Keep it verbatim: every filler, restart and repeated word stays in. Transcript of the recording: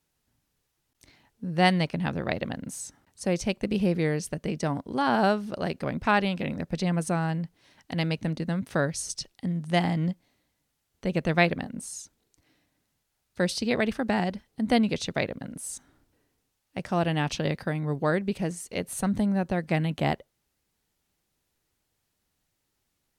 Then they can have their vitamins. So I take the behaviors that they don't love, like going potty and getting their pajamas on, and I make them do them first, and then they get their vitamins. First you get ready for bed, and then you get your vitamins. I call it a naturally occurring reward because it's something that they're going to get